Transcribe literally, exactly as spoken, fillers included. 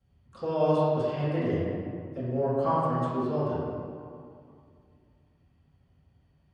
Clause was handed in, and more conference resulted.